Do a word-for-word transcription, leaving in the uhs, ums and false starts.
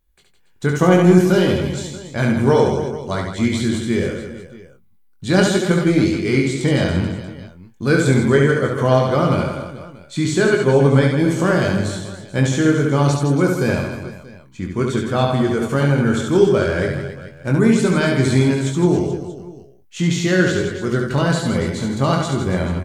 to try new things and grow like Jesus did. Jessica B., age ten, lives in Greater Accra, Ghana. She set a goal to make new friends and share the gospel with them. She puts a copy of The Friend in her school bag and reads the magazine at school. She shares it with her classmates and talks with them